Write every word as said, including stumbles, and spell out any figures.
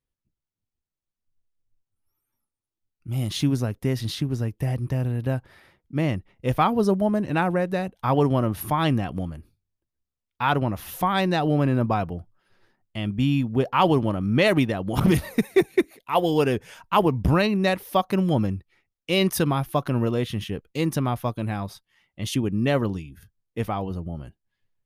Man, she was like this and she was like that and da da da da. Man, if I was a woman and I read that, I would want to find that woman. I'd want to find that woman in the Bible and be with, I would want to marry that woman. I would, I would bring that fucking woman into my fucking relationship, into my fucking house, and she would never leave if I was a woman.